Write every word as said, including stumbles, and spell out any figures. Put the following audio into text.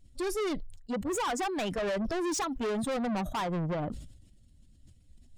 就是也不是好像每个人都是像别人说的那么坏，对不对？